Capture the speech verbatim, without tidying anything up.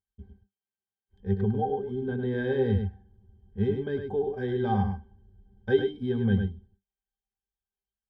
E ka mo ina nea e, e mei ko ai la, ai ia mei.